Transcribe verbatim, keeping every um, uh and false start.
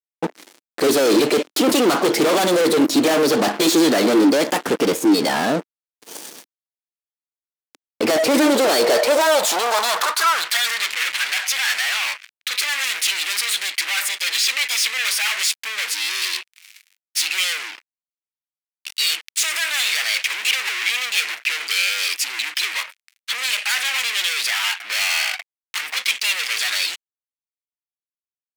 그래서 이렇게 팅팅 맞고 들어가는 걸 좀 기대하면서 맞대시를 날렸는데 딱 그렇게 됐습니다. 그러니까 퇴장이 좀 아니까 퇴장을 주는 거는 토트넘 입장에서도 별로 반갑지가 않아요. 토트넘은 지금 이런 선수들이 들어왔을 때도 십일 대 십일로 싸우고 싶은 거지. 지금 이 최강전이잖아요. 경기력을 올리는 게 목표인데 지금 이렇게 막 한 명에 빠져버리면은 이제 아, 뭐야 방꽃 뛸 때문에 되잖아요.